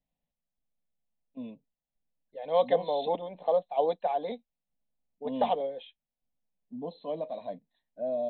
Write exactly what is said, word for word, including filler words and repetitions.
مم. يعني هو كان بص موجود وانت خلاص اتعودت عليه، مم. واتسحب يا باشا. بص اقول لك على حاجه.